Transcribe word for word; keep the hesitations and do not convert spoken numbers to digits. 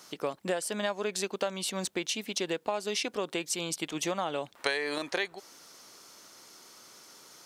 De asemenea, vor executa misiuni specifice de pază și protecție instituțională. Pe întreg